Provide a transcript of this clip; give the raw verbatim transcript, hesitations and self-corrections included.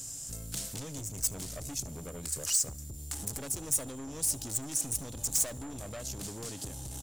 Многие из них смогут отлично облагородить ваш сад. Декоративно-садовые мостики изумительно смотрятся в саду, на даче, в дворике.